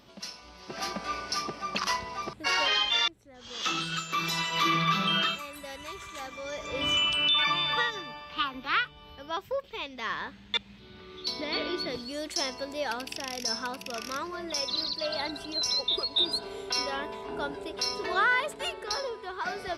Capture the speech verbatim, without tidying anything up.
And the next level is Food Panda. About Food Panda. There is a new trampoline outside the house, but Mom will let you play until your homework is done complete. Why is the girl of the house a